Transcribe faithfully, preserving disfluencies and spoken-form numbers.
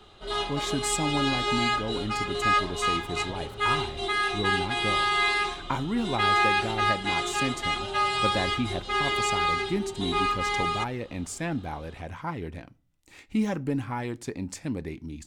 Or should someone like me go into the temple to save his life? I will not go. I realized that God had not sent him, but that he had prophesied against me because Tobiah and Sanballat had hired him. He had been hired to intimidate me,